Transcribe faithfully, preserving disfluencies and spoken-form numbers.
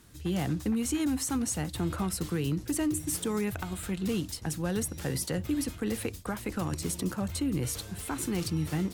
p m, the Museum of Somerset on Castle Green presents the story of Alfred Leet. As well as the poster, he was a prolific graphic artist and cartoonist, a fascinating event